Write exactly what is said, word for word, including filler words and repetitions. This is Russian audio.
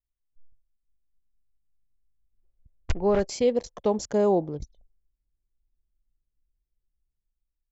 город северск томская область